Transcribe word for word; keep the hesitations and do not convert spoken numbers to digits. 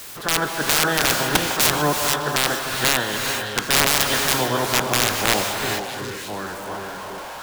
Thomas Pagani, I believe I wrote talk about it today, but then I get him a little bit more involved.